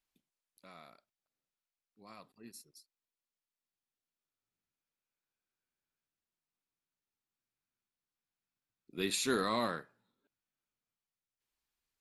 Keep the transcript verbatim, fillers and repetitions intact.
uh, wild places. They sure are.